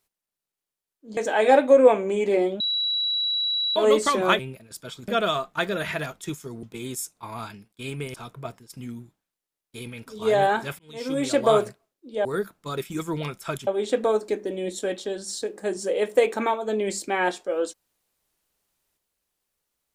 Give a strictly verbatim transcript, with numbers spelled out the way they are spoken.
Yes, I gotta go to a meeting. Oh, no problem. I, and especially, I gotta, I gotta head out too for base on gaming. Talk about this new gaming climate. Yeah, definitely. Maybe we should both. Yeah. Work, but if you ever want to touch it, yeah, we should both get the new Switches because if they come out with a new Smash Bros.